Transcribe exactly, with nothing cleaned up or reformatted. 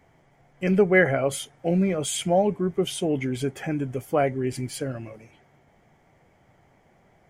In the warehouse, only a small group of soldiers attended the flag-raising ceremony.